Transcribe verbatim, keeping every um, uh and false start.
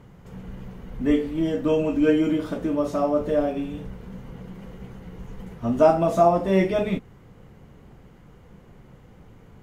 देखिए दो मुदगयूरी खती मसावतें आ गई है। हमजाद मसावतें है क्या नहीं?